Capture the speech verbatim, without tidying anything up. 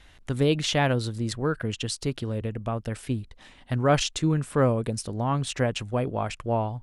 The vague shadows of these workers gesticulated about their feet and rushed to and fro against a long stretch of whitewashed wall.